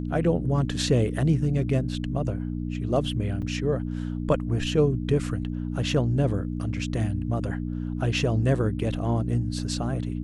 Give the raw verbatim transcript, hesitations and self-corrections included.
I don't want to say anything against Mother. She loves me, I'm sure, but we're so different. I shall never understand Mother. I shall never get on in society.